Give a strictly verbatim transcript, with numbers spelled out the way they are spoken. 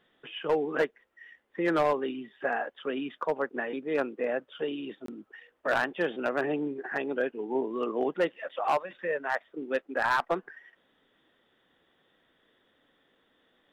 So, like, seeing all these uh, trees covered in ivy and dead trees and branches and everything hanging out over the road, like, it's obviously an accident waiting to happen.